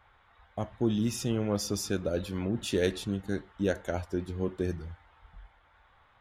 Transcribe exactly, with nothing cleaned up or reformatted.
A polícia em uma sociedade multiétnica e a Carta de Roterdão